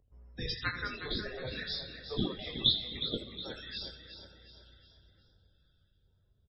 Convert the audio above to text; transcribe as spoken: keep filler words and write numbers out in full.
Destacan dos señales, los sonidos y los brutales.